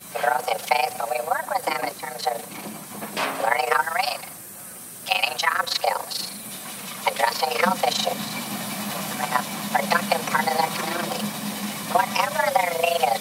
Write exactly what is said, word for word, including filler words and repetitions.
growth in faith, but we work with them in terms of learning how to read, gaining job skills, addressing health issues, becoming a productive part of their community. Whatever their need is,